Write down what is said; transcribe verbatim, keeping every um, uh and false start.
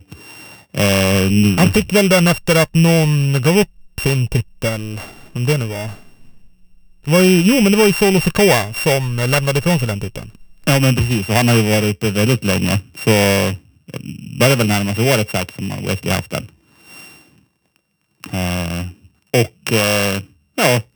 Uh, han fick väl den efter att någon gav upp sin titel. Om det nu var. Det var ju, jo, men det var ju Solo Sikoa som lämnade ifrån sig den titeln. Ja, men precis. Och han har ju varit uppe väldigt länge. Så var det väl närmaste året sagt som Wesley haft den. Uh, och uh, ja,